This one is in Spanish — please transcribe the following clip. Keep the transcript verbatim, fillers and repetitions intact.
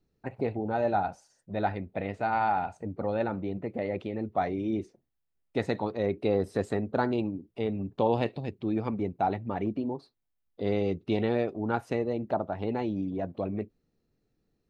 que es una de las, de las empresas en pro del ambiente que hay aquí en el país, que se, co- eh, que se centran en, en todos estos estudios ambientales marítimos. Eh, tiene una sede en Cartagena y actualmente